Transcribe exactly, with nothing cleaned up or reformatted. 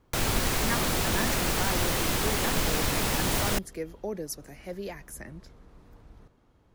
Now, imagine a guy wearing a blue jacket and starting to give orders with a heavy accent.